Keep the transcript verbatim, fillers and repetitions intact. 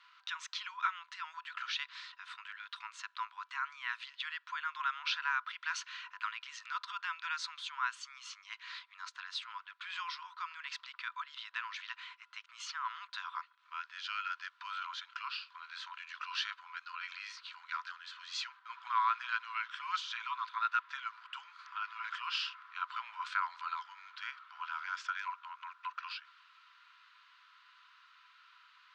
quinze kilos à monter en haut du clocher. Fondu le trente septembre dernier à Villedieu-les-Poëlins dans la Manche, elle a pris place dans l'église Notre-Dame de l'Assomption à Signy-Signé. Une installation de plusieurs jours, comme nous l'explique Olivier Dallangeville, technicien monteur. Bah déjà la dépose de l'ancienne cloche, on a descendu du clocher pour mettre dans l'église, qui vont garder en disposition. Donc on a ramené la nouvelle cloche et là on est en train d'adapter le mouton à la nouvelle cloche. Et après on va faire, on va la remonter pour la réinstaller dans le, dans, dans, dans le clocher.